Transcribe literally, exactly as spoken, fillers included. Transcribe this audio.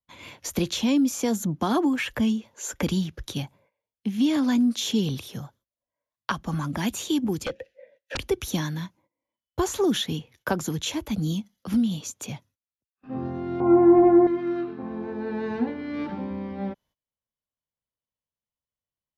встречаемся с бабушкой скрипки, виолончелью. А помогать ей будет фортепиано. Послушай, как звучат они вместе.